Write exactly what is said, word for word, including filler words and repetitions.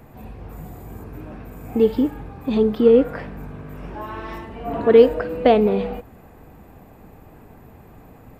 देखिए हैंकी है एक, और एक पेन है।